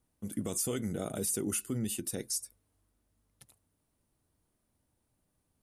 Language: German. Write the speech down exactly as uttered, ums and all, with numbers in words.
und überzeugender als der ursprüngliche Text.